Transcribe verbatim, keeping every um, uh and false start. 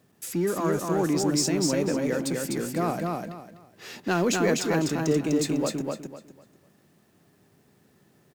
fear our authorities in the same way that we are to fear God. Now, I wish we had time to dig into what the